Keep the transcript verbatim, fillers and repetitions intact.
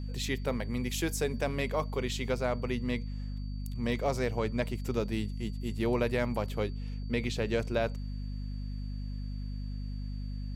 is írtam meg mindig, sőt szerintem még akkor is igazából így még, még azért, hogy nekik tudod így, így, így jó legyen, vagy hogy mégis egy ötlet.